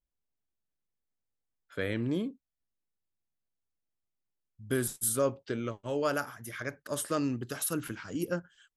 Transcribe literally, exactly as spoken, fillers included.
فاهمني؟ بالظبط، اللي هو لا، دي حاجات اصلا بتحصل في الحقيقة،